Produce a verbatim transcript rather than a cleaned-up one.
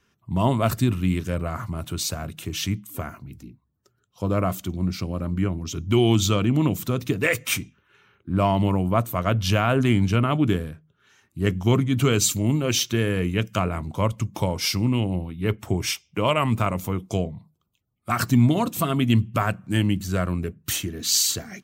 ما وقتی ریق رحمت و سر کشید فهمیدیم. خدا رفتگون شما رو بیامرزه. دوزاریمون افتاد که دکی. لامروت فقط جلد اینجا نبوده. یه گرگی تو اصفهان داشته، یه قلمکار تو کاشون و یه پشتدارم طرفای قم. وقتی مرد فهمیدیم بد نمیگذرونده پیر سگ.